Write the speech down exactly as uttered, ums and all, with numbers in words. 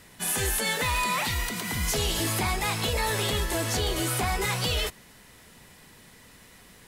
小さな祈りと小さな